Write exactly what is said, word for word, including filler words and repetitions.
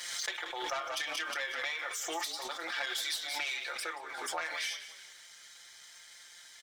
Thinkable that gingerbread men are forced to live in houses made of their own flesh.